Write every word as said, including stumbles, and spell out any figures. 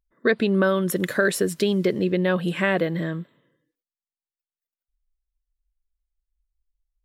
ripping moans and curses Dean didn't even know he had in him.